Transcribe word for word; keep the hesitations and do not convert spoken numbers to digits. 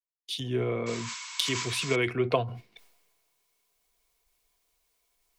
qui, heu, qui est possible avec le temps.